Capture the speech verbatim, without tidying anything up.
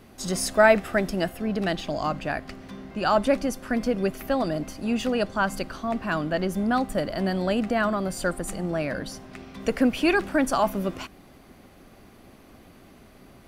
To describe printing a three-dimensional object, the object is printed with filament, usually a plastic compound that is melted and then laid down on the surface in layers. The computer prints off of a